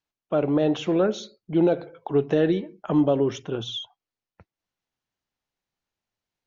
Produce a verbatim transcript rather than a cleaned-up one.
per mènsules i un acroteri amb balustres.